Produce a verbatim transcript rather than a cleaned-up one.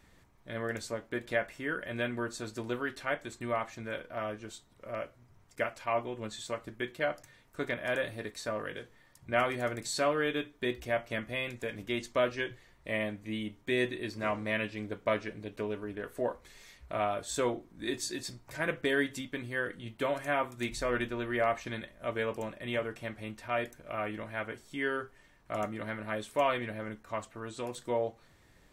And we're going to select bid cap here, and then where it says delivery type, this new option that uh, just uh, got toggled once you selected bid cap, click on edit and hit accelerated. Now you have an accelerated bid cap campaign that negates budget, and the bid is now managing the budget and the delivery therefore. Uh, so it's it's kind of buried deep in here. You don't have the accelerated delivery option in, available in any other campaign type. Uh, you don't have it here. Um, you don't have it in highest volume. You don't have it in cost per results goal.